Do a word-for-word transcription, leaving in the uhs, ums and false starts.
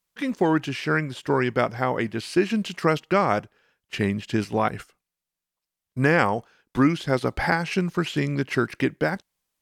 Looking forward to sharing the story about how a decision to trust God changed his life. Now, Bruce has a passion for seeing the church get back